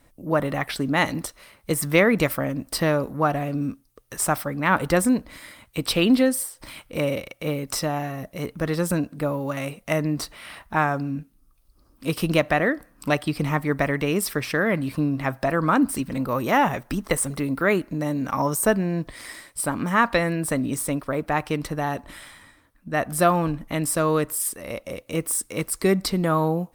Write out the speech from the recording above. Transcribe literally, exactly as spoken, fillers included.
what it actually meant is very different to what I'm suffering now. It doesn't, it changes, it, it, uh, it but it doesn't go away. And um, it can get better. Like you can have your better days for sure. And you can have better months even and go, yeah, I've beat this. I'm doing great. And then all of a sudden something happens and you sink right back into that, that zone. And so it's, it's, it's good to know